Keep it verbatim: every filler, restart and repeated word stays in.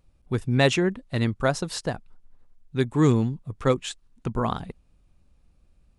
With measured and impressive step, the groom approached the bride.